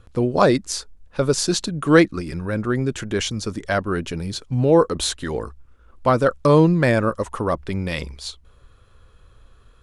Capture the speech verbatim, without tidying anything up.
The whites have assisted greatly in rendering the traditions of the Aborigines more obscure by their own manner of corrupting names.